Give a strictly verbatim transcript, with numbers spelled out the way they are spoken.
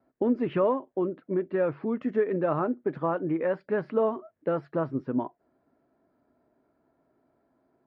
Unsicher und mit der Schultüte in der Hand betraten die Erstklässler das Klassenzimmer.